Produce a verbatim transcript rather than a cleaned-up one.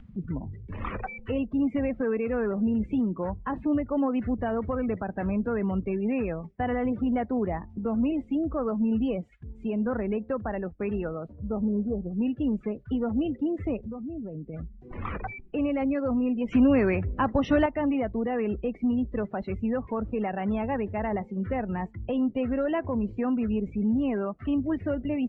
El quince de febrero de dos mil cinco asume como diputado por el departamento de Montevideo para la legislatura dos mil cinco a dos mil diez, siendo reelecto para los periodos dos mil diez a dos mil quince y dos mil quince a dos mil veinte. En el año dos mil diecinueve apoyó la candidatura del exministro fallecido Jorge Larrañaga de cara a las internas e integró la comisión Vivir sin Miedo, que impulsó el plebiscito